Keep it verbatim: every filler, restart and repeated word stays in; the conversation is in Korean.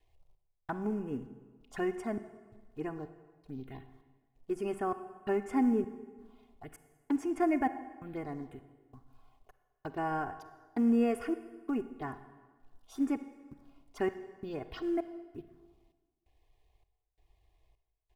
안묵리, 절찬 이런 것입니다. 이 중에서 절찬리, 칭찬을 받는 데라는 뜻. 그가 절찬리에 상고 있다. 신제품 절찬리에 판매 있다.